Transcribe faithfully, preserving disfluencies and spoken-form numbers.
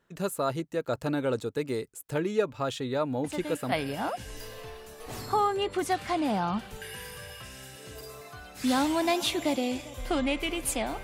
ವಿವಿಧ ಸಾಹಿತ್ಯ ಕಥನಗಳ ಜೊತೆಗೆ ಸ್ಥಳೀಯ ಭಾಷೆಯ ಮೌಖಿಕ 호응이 부족하네요. 영원한 휴가를 보내드리죠.